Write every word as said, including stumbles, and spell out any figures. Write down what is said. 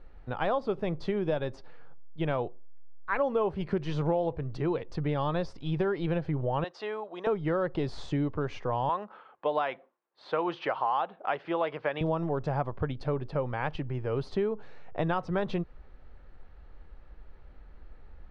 And I also think, too, that it's, you know, I don't know if he could just roll up and do it, to be honest, either, even if he wanted to. We know Yurik is super strong, but, like, so is Jihad. I feel like if anyone were to have a pretty toe-to-toe match, it'd be those two. And not to mention,